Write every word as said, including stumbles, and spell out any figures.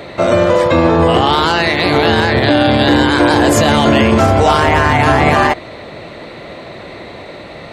Tell me why I